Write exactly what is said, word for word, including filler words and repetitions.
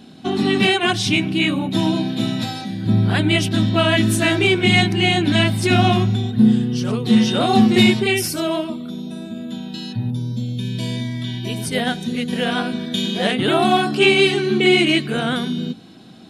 Две морщинки у губ, а между пальцами медленно тек желтый-желтый песок. Летят ветра далеким берегам,